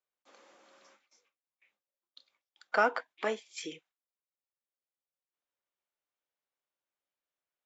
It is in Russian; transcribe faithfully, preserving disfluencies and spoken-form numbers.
как пойти